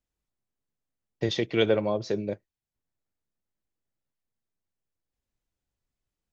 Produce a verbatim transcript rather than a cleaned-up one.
Teşekkür ederim abi senin de.